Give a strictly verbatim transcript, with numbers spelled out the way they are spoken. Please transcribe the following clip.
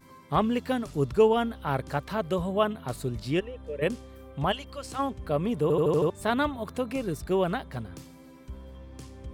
ᱟᱢ ᱞᱮᱠᱟᱱ ᱩᱫᱽᱜᱟᱹᱣᱟᱱ ᱟᱨ ᱠᱟᱛᱷᱟ ᱫᱚᱦᱚᱣᱟᱱ ᱟᱹᱥᱩᱞ ᱡᱤᱭᱟᱹᱞᱤ ᱠᱚᱨᱮᱱ ᱢᱟᱹᱞᱤᱠ ᱠᱚ ᱥᱟᱶ ᱠᱟᱹᱢᱤ ᱫᱚ ᱥᱟᱱᱟᱢ ᱚᱠᱛᱚ ᱜᱮ ᱨᱟᱹᱥᱠᱟᱹᱣᱟᱱᱟᱜ ᱠᱟᱱᱟ ᱾